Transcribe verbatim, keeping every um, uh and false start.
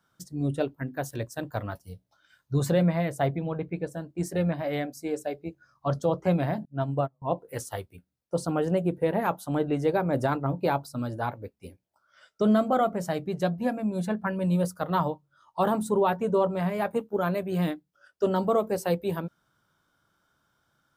Mutual fund का selection करना चाहिए। दूसरे में है एस आई पी मॉडिफिकेशन, तीसरे में है A M C S I P और चौथे में है number of S I P. तो समझने की फेर है, आप समझ लीजिएगा, मैं जान रहा हूँ कि आप समझदार व्यक्ति हैं। तो number of S I P, जब भी हमें म्यूचुअल फंड में निवेश करना हो और हम शुरुआती दौर में हैं या फिर पुराने भी हैं, तो number of S I P हम